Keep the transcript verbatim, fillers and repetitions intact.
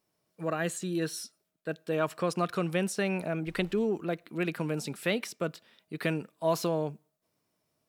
what I see is that they are, of course, not convincing. Um, you can do like really convincing fakes, but you can also